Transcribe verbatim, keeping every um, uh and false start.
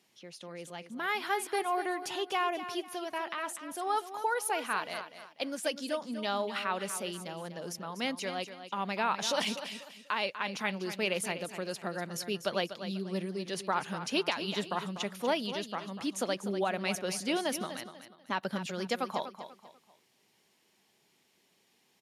hear stories like, my husband ordered takeout and pizza without asking, so of course I had it. And it's like, you don't know how to say no in those moments. You're like, oh my gosh, like I, I'm trying to lose weight. I signed up for this program this week, but like you literally just brought home takeout. You just brought home Chick-fil-A. You just brought home pizza. Like, what am I supposed to do in this moment? That becomes really difficult.